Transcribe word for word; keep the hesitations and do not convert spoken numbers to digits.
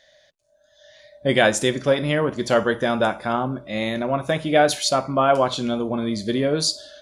Hey guys, David Clayton here with Guitar Breakdown dot com, and I want to thank you guys for stopping by watching another one of these videos.